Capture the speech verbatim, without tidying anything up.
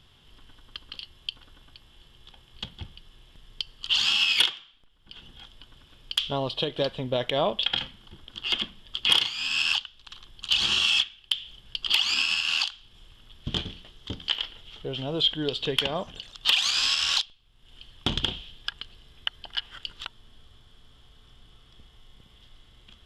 Now let's take that thing back out. There's another screw let's take out.